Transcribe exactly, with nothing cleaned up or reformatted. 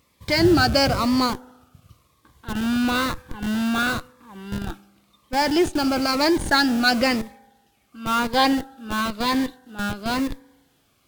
ten mother, amma. Amma, amma, amma. Word list number eleven, son, magan. Magan, magan, magan.